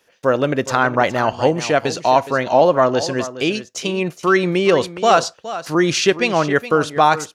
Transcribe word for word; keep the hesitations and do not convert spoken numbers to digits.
For a limited time right now, Home Chef is offering all of our listeners eighteen free meals plus free shipping on your first box